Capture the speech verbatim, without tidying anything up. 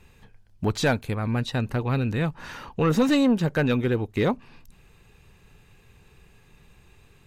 못지않게 만만치 않다고 하는데요. 오늘 선생님 잠깐 연결해 볼게요.